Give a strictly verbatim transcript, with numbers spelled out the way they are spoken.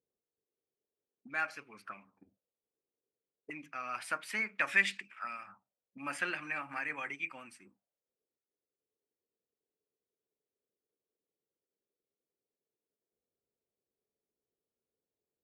मैं आपसे पूछता हूँ, इन अ, सबसे टफेस्ट अ, मसल हमने हमारी बॉडी की कौन-सी?